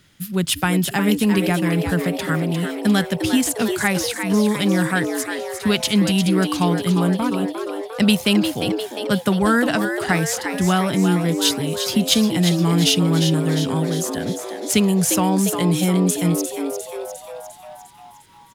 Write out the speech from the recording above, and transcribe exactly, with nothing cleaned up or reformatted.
which binds everything together in perfect harmony. And let the peace of Christ rule in your hearts, to which indeed you are called in one body. And be thankful. Let the word of Christ dwell in you richly, teaching and admonishing one another in all wisdom, singing psalms and hymns and